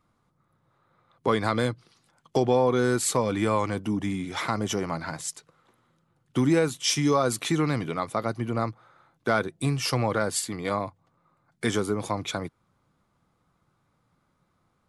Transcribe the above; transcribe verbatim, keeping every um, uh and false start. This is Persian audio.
با این همه غبار سالیان دوری همه جای من هست. دوری از چی و از کی رو نمیدونم، فقط میدونم در این شماره از سیمیا اجازه میخوام کمی